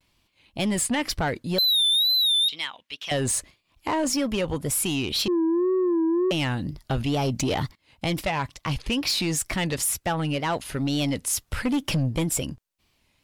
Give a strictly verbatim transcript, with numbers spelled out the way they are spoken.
And this next part, you'll Janelle, because as you'll be able to see, she's a fan of the idea. In fact, I think she's kind of spelling it out for me, and it's pretty convincing.